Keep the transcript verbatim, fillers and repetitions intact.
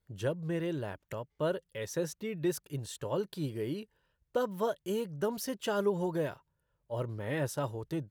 जब मेरे लैपटॉप पर S S D disc install की गई तब वह एकदम से चालू हो गया और मैं ऐसा होते